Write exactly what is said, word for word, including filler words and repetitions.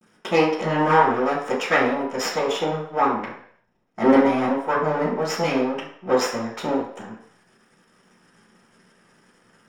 Kate and Nona left the train at the station of wonder, and the man for whom it was named was there to meet them.